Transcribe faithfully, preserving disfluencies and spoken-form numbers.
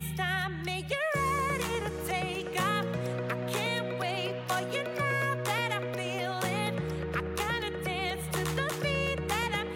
Time, make you ready to take off. I can't wait for you now that I feel it. I gotta dance to the beat that I'm